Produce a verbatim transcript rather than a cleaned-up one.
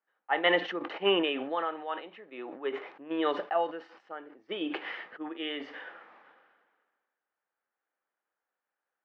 I managed to obtain a one-on-one interview with Neil's eldest son, Zeke, who is